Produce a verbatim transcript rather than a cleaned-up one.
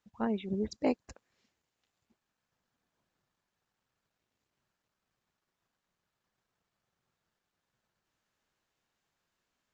Ouais, je vous respecte.